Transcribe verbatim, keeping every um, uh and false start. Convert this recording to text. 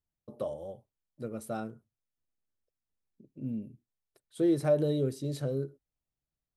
斗那个山，嗯，所以才能有形成。